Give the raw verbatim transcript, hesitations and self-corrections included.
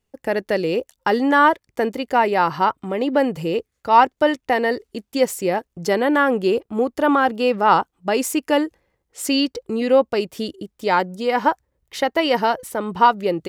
करतले ulnar तंत्रिकायाः मणिबन्धे carpal tunnel इत्यस्य जननाङ्गे मूत्रमार्गे वा बैसिकल् सीट् न्यूरोपैथी इत्याद्यः क्षतयः सम्भाव्यन्ते।